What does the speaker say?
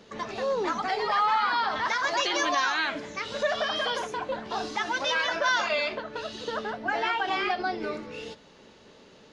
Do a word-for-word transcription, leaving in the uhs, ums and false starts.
Dakutin mo! Dakutin mo na! Dakutin mo po! Wala pa rin laman, no?